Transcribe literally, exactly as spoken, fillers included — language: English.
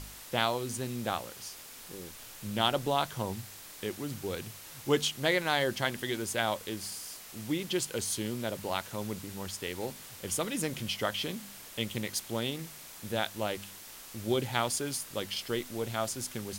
thousand dollars. Mm. Not a block home. It was wood, which Megan and I are trying to figure this out. Is we just assume that a block home would be more stable. If somebody's in construction and can explain that like wood houses, like straight wood houses, can